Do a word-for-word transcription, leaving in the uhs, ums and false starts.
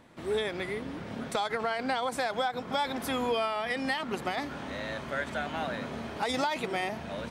Yeah, nigga. We're talking right now. What's that? Welcome, welcome to uh, Indianapolis, man. Yeah, first time out here. How you like it, man? Oh,